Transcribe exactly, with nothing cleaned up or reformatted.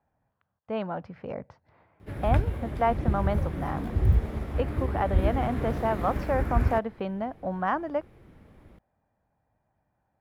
demotiveert. En het blijft een momentopname. Ik vroeg Adrienne en Tessa wat ze ervan zouden vinden om maandelijks